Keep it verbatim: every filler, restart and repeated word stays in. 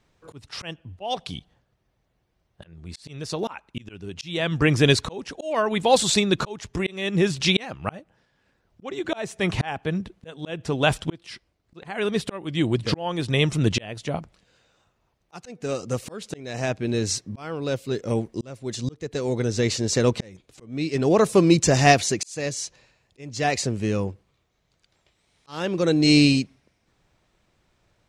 with Trent Baalke. And we've seen this a lot. Either the G M brings in his coach, or we've also seen the coach bring in his G M, right? What do you guys think happened that led to Leftwich? Harry, let me start with you. Withdrawing his name from the Jags job? I think the the first thing that happened is Byron Leftwich, uh, Leftwich looked at the organization and said, okay, for me, in order for me to have success in Jacksonville, I'm going to need